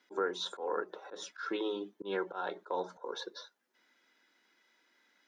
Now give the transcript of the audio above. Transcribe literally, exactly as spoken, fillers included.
Roversford has three nearby golf courses.